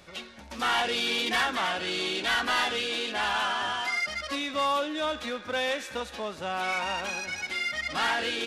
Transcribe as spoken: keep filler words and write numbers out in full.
Marina, Marina, Marina, ti voglio al più presto sposare. Marina.